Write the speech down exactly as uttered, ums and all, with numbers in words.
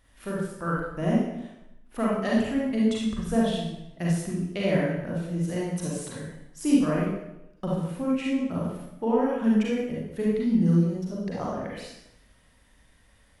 first birthday, from entering into possession as the heir of his ancestor, Seabright, of a fortune of four hundred fifty millions of dollars.